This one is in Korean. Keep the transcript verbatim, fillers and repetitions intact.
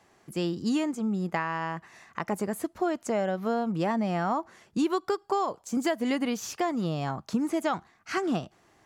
이제 이은지입니다. 아까 제가 스포했죠, 여러분. 미안해요. 이 부 끝곡 진짜 들려드릴 시간이에요. 김세정, 항해.